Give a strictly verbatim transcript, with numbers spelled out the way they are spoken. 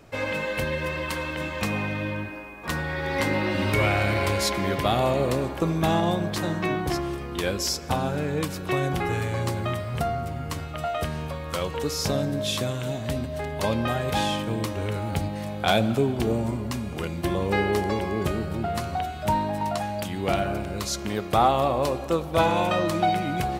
You ask me about the mountains, yes, I've climbed there, felt the sunshine on my shoulder and the warm wind blow. You ask me about the valley,